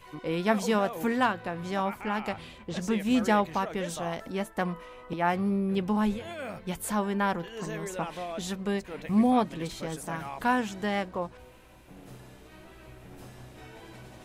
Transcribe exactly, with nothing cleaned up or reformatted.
Я wzięła flagę, wzięła flagę, żeby widział papież, że jestem, ja nie była, ja cały naród poniosła, żeby modlić się za każdego.